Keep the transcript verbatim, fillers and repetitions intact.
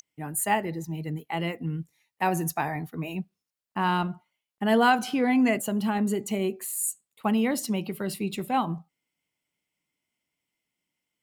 on set. It is made in the edit. And that was inspiring for me. Um, and I loved hearing that sometimes it takes twenty years to make your first feature film.